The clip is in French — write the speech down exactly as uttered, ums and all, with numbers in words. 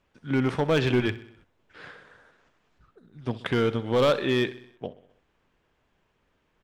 Le, le fromage et le lait. Donc, euh, donc voilà, et bon.